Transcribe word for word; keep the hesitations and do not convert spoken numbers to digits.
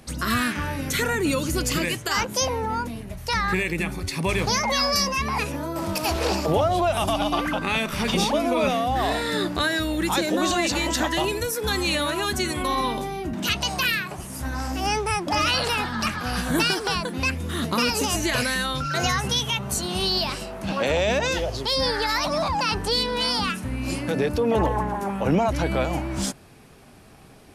아, 차라리 여기서 자겠다. 그래, 그냥 확 자버려. 뭐 하는 거야? 아유, 가기 싫은 거야. 아유, 우리 제노에겐 가장 힘든 순간이에요, 헤어지는 거. 아, 지치지 않아요. 여기가 집이야. 에? 여기가 집이야. 내 또면 얼마나 탈까요?